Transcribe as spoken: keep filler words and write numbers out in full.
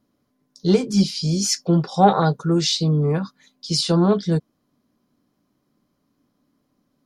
L'édifice comprend un clocher-mur qui surmonte le